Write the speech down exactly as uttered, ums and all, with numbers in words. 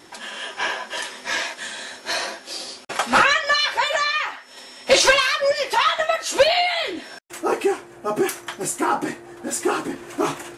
Mann, Nachher! Ich will abends mit Tournament spielen! Lecker, Hoppe, es gab, es gab.